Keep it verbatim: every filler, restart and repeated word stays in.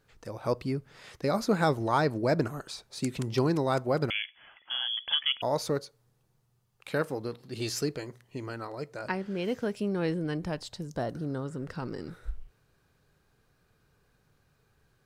They'll help you. They also have live webinars, so you can join the live webinar. All sorts. Careful, he's sleeping. He might not like that. I've made a clicking noise and then touched his bed. He knows I'm coming.